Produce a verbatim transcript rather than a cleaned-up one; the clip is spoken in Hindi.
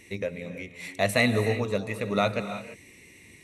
करनी होंगी। ऐसा इन लोगों को जल्दी से बुलाकर